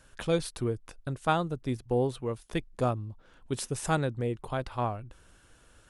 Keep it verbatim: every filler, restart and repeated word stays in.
close to it and found that these balls were of thick gum, which the sun had made quite hard.